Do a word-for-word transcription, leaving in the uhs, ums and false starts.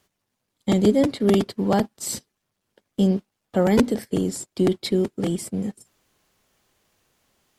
I didn't read what's in parentheses due to laziness.